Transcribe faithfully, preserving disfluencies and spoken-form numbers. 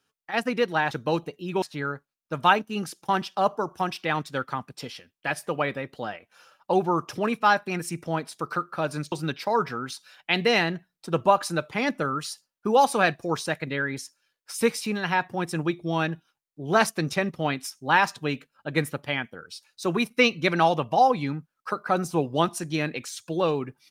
as they did last to both the Eagles year, the Vikings punch up or punch down to their competition. That's the way they play. Over twenty-five fantasy points for Kirk Cousins and the Chargers, and then to the Bucs and the Panthers, who also had poor secondaries, sixteen and a half points in week one, less than ten points last week against the Panthers. So we think, given all the volume, Kirk Cousins will once again explode